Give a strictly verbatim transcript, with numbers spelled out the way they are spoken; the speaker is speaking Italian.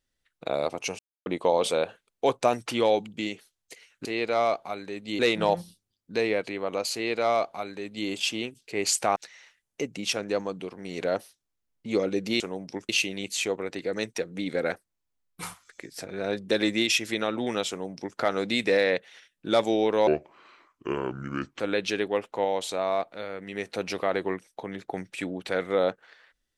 eh, faccio un sacco di cose, ho tanti hobby. Sera alle dieci, lei no, Mm. lei arriva la sera alle dieci che sta e dice andiamo a dormire. Io alle dieci sono un vulcano, inizio praticamente a vivere. Perché sa- dalle dieci fino all'una sono un vulcano di idee, lavoro, eh, mi metto a leggere qualcosa, eh, mi metto a giocare col- con il computer.